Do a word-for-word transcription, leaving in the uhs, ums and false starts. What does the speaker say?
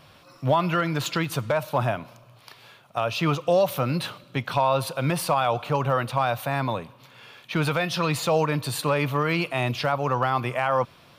wandering the streets of Bethlehem. Uh, she was orphaned because a missile killed her entire family. She was eventually sold into slavery and traveled around the Arab